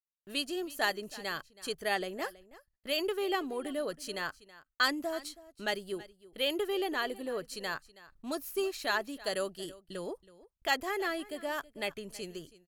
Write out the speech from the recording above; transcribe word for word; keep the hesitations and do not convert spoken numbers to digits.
విజయం సాధించిన చిత్రాలైన రెండువేల మూడులో వచ్చిన అందాజ్ మరియు రెండువేల నాలుగులో వచ్చిన ముజ్సే షాదీ కరోగి లో కథానాయికగా నటించింది.